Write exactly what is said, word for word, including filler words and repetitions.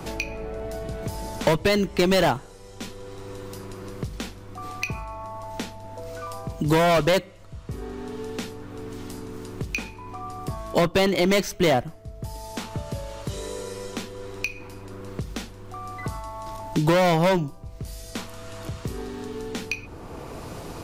open camera, go back, open M X player, go home.